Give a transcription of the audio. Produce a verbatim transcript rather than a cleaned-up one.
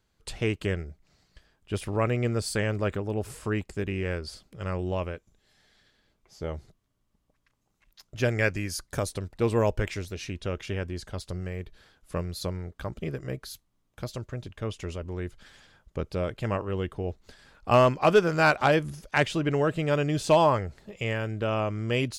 taken, just running in the sand like a little freak that he is, and I love it. So Jen had these custom, those were all pictures that she took. She had these custom made from some company that makes custom printed coasters, I believe, but uh, it came out really cool. Um, other than that, I've actually been working on a new song and uh, made